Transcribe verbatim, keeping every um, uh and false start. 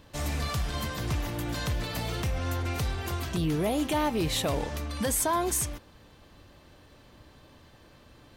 Die Ray Gavi Show. The Songs